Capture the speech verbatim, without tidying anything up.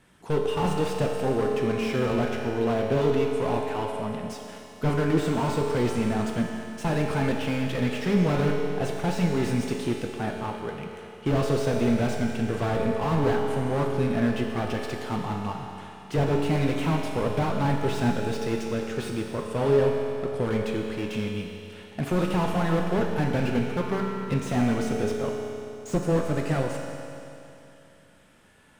Quote, positive step forward to ensure electrical reliability for all Californians. Governor Newsom also praised the announcement, citing climate change and extreme weather as pressing reasons to keep the plant operating. He also said the investment can provide an on-ramp for more clean energy projects to come online. Diablo Canyon accounts for about nine percent of the state's electricity portfolio, according to P G and E. And for the California Report, I'm Benjamin Perper in San Luis Obispo. Support for the California